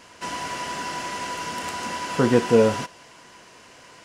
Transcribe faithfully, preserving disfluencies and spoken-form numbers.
forget the